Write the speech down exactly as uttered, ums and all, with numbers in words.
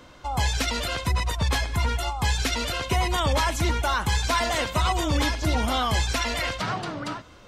Quem não agitar vai levar um empurrão.